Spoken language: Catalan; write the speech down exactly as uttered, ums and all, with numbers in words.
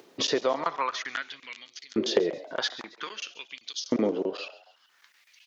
ser d'homes relacionats amb el món financer, escriptors o pintors famosos.